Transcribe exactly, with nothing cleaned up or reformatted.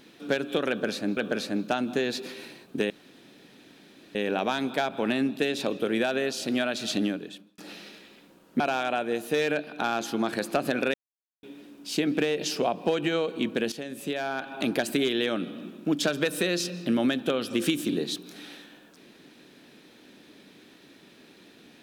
expertos, representantes de la banca, ponentes, autoridades, señoras y señores. Para agradecer a Su Majestad el Rey siempre su apoyo y presencia en Castilla y León, muchas veces en momentos difíciles.